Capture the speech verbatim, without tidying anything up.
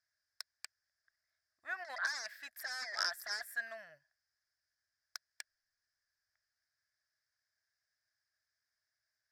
Wimu ayɛ fitaa wɔ asase no mu.